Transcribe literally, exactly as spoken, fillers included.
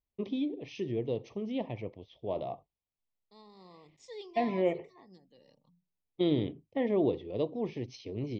整体视觉的冲击还是不错的。嗯，这应该要去但是，看的，对。嗯，但是我觉得故事情节